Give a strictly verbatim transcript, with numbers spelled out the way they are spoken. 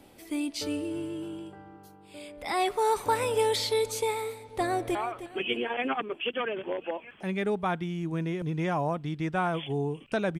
飞机帶我環遊世界到底မင်းရရင်တော့မဖြစ်တော့တဲ့သဘောပေါ့နိုင်ငံတို့ပါတီဝင်တွေအနေနဲ့ရောဒီဒေသကိုတက်လက်